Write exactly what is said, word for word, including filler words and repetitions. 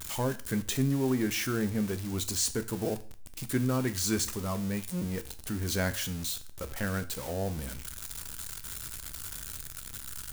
heart continually assuring him that he was despicable, he could not exist without making it, through his actions, apparent to all men.